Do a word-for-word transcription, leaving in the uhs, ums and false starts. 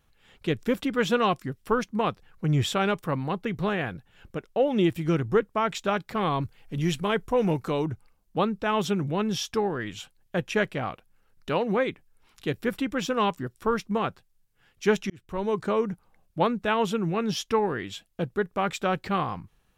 Get fifty percent off your first month when you sign up for a monthly plan, but only if you go to BritBox dot com and use my promo code one thousand one stories at checkout. Don't wait. Get fifty percent off your first month. Just use promo code one thousand one stories at BritBox dot com.